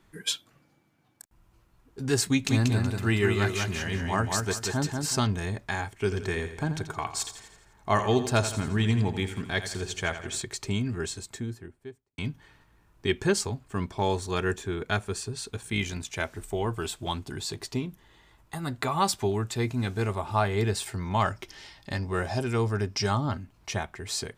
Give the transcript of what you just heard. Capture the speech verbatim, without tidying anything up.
This weekend, weekend in the three-year lectionary marks the tenth Sunday after the day of Pentecost. Our Old Testament reading will be from Exodus chapter sixteen, verses two through fifteen. The epistle from Paul's letter to Ephesus, Ephesians chapter four, verse one through sixteen. And the Gospel, we're taking a bit of a hiatus from Mark, and we're headed over to John chapter six.